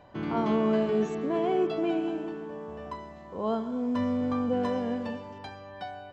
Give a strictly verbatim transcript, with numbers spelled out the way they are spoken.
always make me wonder.